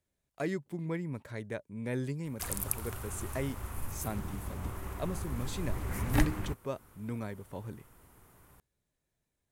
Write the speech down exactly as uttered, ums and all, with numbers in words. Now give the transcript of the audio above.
ꯑꯌꯨꯛ ꯄꯨꯡ ꯃꯔꯤ ꯃꯈꯥꯏꯗ ꯉꯜꯂꯤꯉꯩ ꯃꯇꯝꯗ ꯍꯧꯒꯠꯄꯁꯤ ꯑꯩ ꯁꯥꯟꯇꯤ ꯐꯪꯉꯤ ꯑꯃꯁꯨꯡ ꯃꯁꯤꯅ ꯅꯨꯃꯤꯠ ꯆꯨꯞꯄ ꯅꯨꯡꯉꯥꯏꯕ ꯐꯥꯎꯍꯜꯂꯤ꯫